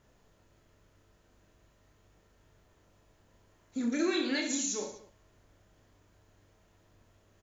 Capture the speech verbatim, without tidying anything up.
Люблю и ненавижу!